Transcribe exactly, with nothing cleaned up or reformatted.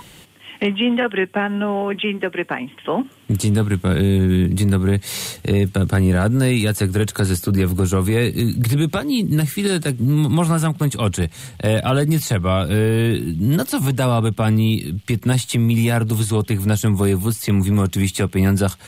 Dzień dobry panu, dzień dobry państwu. Dzień dobry, pa, dzień dobry pa, pani radnej, Jacek Dreczka ze studia w Gorzowie. Gdyby pani na chwilę, tak można zamknąć oczy, ale nie trzeba. Na co wydałaby pani piętnaście miliardów złotych w naszym województwie? Mówimy oczywiście o pieniądzach